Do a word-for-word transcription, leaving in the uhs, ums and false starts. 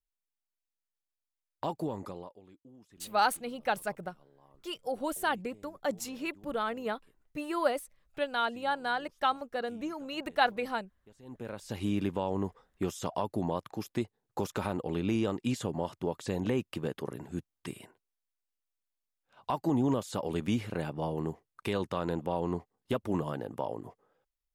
ਵਿਸ਼ਵਾਸ ਨਹੀਂ ਕਰ ਸਕਦਾ ਕੀ ਉਹ ਸਾਡੇ ਤੋਂ ਅਜਿਹੇ ਪੁਰਾਣੀਆਂ ਪੀ ਓ ਐੱਸ ਪ੍ਰਣਾਲੀਆਂ ਨਾਲ ਕੰਮ ਕਰਨ ਦੀ ਉਮੀਦ ਕਰਦੇ ਹਨ। Sen perässä hiilivaunu, jossa Aku matkusti, koska hän oli liian iso mahtuakseen leikkiveturin hyttiin. Akun junassa oli vihreä vaunu, keltainen vaunu ja punainen vaunu.